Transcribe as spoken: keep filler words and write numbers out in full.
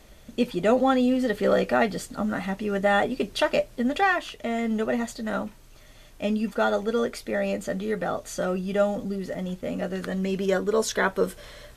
If you don't want to use it, if you're like, I just, I'm not happy with that, you could chuck it in the trash and nobody has to know. And you've got a little experience under your belt, so you don't lose anything other than maybe a little scrap of